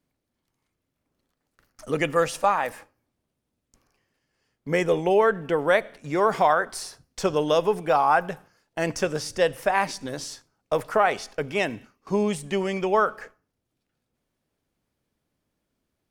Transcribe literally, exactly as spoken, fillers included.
Look at verse five. May the Lord direct your hearts to the love of God and to the steadfastness of Christ. Again, who's doing the work?